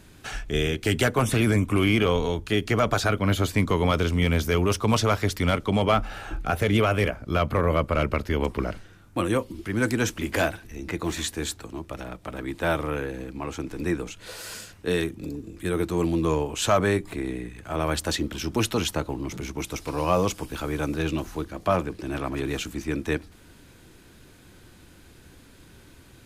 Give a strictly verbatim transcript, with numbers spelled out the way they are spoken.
Eh, ¿qué, ¿Qué ha conseguido incluir o, o qué, qué va a pasar con esos cinco coma tres millones de euros? ¿Cómo se va a gestionar? ¿Cómo va a hacer llevadera la prórroga para el Partido Popular? Bueno, yo primero quiero explicar en qué consiste esto, ¿no? Para, para evitar eh, malos entendidos. Eh, creo que todo el mundo sabe que Álava está sin presupuestos, está con unos presupuestos prorrogados porque Javier Andrés no fue capaz de obtener la mayoría suficiente